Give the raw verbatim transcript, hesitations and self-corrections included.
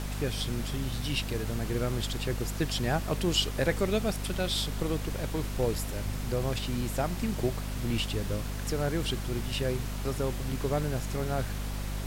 pierwszym, czyli dziś, kiedy to nagrywamy z trzeciego stycznia. Otóż rekordowa sprzedaż produktów Apple w Polsce donosi sam Tim Cook w liście do akcjonariuszy, który dzisiaj został opublikowany na stronach